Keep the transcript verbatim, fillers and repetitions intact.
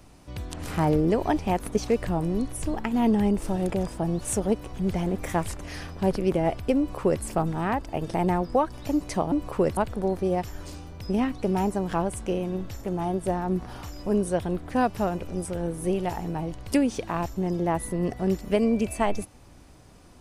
Hallo und herzlich willkommen zu einer neuen Folge von Zurück in deine Kraft. Heute wieder im Kurzformat, ein kleiner Walk and Talk, Kurztalk, wo wir ja, gemeinsam rausgehen, gemeinsam unseren Körper und unsere Seele einmal durchatmen lassen. Und wenn die Zeit ist,